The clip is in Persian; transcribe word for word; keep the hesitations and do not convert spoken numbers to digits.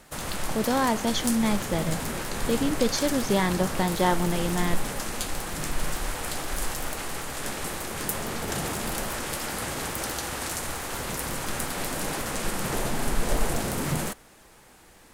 خدا ازشون نگذره. ببین به چه روزی انداختن جوانای مرد.